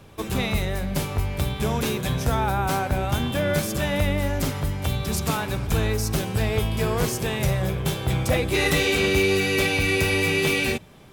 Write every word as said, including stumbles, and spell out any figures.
Can don't even try to understand. Just find a place to make your stand and take it easy.